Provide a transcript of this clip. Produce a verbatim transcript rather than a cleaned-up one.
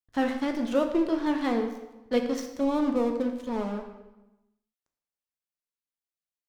Her head dropped into her hands like a storm-broken flower.